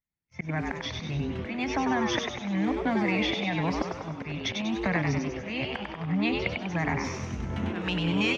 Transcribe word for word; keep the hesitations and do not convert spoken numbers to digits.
sedemdesiatštyri. Priniesol nám všetkým nutnosť riešenia dôsledkov príčin, ktoré vznikli hneď zaraz. My hneď